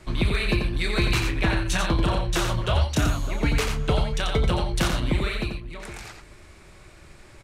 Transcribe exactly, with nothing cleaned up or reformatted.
You ain't even, you ain't even gotta tell them, don't tell them, don't tell them. You ain't even, don't tell them, don't tell them. You ain't even.